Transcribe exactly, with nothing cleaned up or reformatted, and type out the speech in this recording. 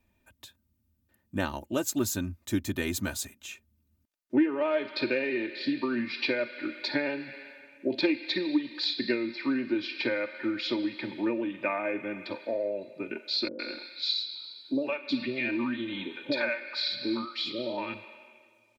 Now, let's listen to today's message. We arrive today at Hebrews chapter ten. We'll take two weeks to go through this chapter so we can really dive into all that it says. Let's begin reading the text, verse one.